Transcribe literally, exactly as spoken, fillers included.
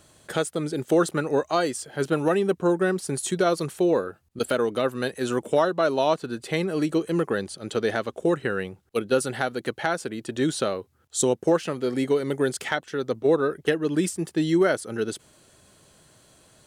Customs Enforcement, or ICE, has been running the program since two thousand four. The federal government is required by law to detain illegal immigrants until they have a court hearing, but it doesn't have the capacity to do so. So a portion of the illegal immigrants captured at the border get released into the U S under this